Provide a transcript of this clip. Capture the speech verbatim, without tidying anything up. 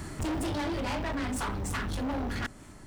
จริงๆแล้วอยู่ได้ประมาณ สองถึงสาม ชั่วโมงค่ะ